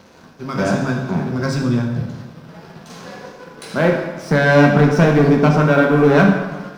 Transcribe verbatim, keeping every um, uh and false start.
Terima kasih, ya. Terima kasih Mulia. Baik, saya periksa identitas saudara dulu ya.